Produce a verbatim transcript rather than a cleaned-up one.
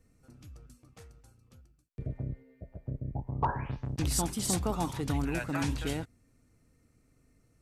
Il sentit son corps entrer dans l'eau comme une pierre.